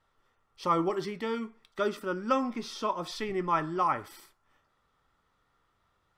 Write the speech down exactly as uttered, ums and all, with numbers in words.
So what does he do? Goes for the longest shot I've seen in my life.